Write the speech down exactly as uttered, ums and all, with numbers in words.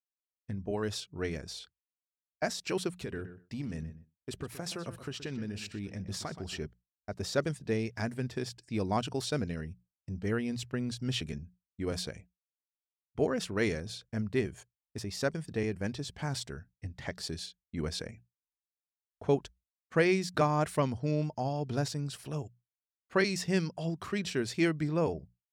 and Boris Reyes. S. Joseph Kidder, D Min, is Professor of Christian Ministry and Discipleship at the Seventh-day Adventist Theological Seminary in Berrien Springs, Michigan, U S A. Boris Reyes, M Div, is a Seventh-day Adventist pastor in Texas, U S A. Quote, "Praise God from whom all blessings flow. Praise him, all creatures here below.